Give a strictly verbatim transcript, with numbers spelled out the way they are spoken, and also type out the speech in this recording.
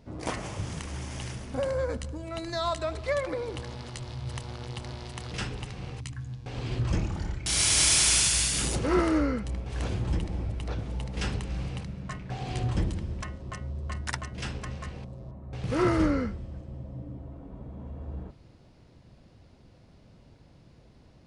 No, don't kill me!